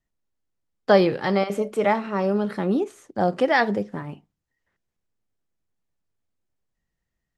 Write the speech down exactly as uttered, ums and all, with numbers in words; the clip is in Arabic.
طيب انا يا ستي رايحة يوم الخميس، لو كده اخدك معايا.